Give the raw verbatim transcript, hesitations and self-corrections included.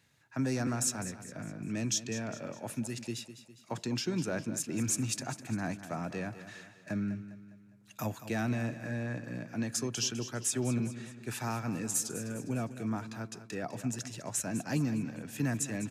haben wir Jan Marsalek, ein Mensch, der offensichtlich auch den schönen Seiten des Lebens nicht abgeneigt war, der ähm, auch gerne äh, an exotische Lokationen gefahren ist, äh, Urlaub gemacht hat, der offensichtlich auch seinen eigenen äh, finanziellen